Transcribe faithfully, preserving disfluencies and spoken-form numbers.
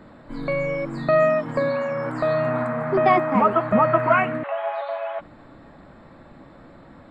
Mother, mother, right?